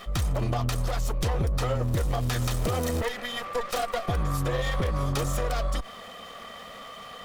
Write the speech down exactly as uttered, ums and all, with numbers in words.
I'm about to crash up on the curb, cause my bitch is love me. Baby, if they try to understand me, what should I do?